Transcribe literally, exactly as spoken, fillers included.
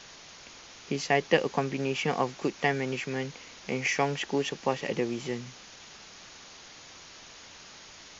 he cited A combination of good time management and strong school supports as the reasons